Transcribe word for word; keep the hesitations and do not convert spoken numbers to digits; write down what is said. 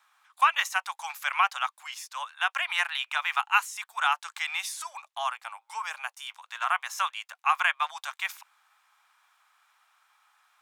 Quando è stato confermato l'acquisto, la Premier League aveva assicurato che nessun organo governativo dell'Arabia Saudita avrebbe avuto a che fare